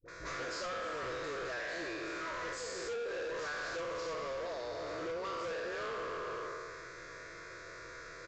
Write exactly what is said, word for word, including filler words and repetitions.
and start going to do that key. It's good that perhaps don't struggle at all. And the ones that do,